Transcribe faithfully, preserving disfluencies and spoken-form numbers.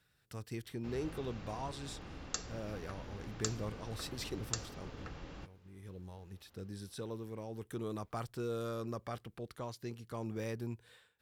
Dat heeft geen enkele basis. Uh, ja, ik ben daar alleszins geen voorstander van. Ja, nu helemaal niet. Dat is hetzelfde verhaal. Daar kunnen we een aparte, een aparte podcast denk ik aan wijden.